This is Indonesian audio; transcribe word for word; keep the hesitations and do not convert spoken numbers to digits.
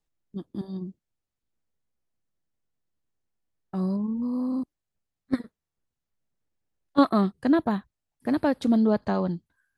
Mm-mm. Oh, Heeh. Kenapa? Kenapa cuma dua tahun?